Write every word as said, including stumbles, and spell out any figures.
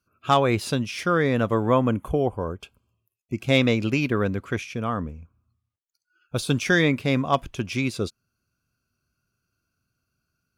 how a centurion of a Roman cohort became a leader in the Christian army. A centurion came up to Jesus